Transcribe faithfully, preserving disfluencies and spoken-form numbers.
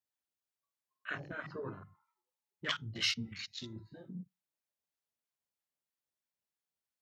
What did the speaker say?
ata tura iqeddacen-ik ttewten.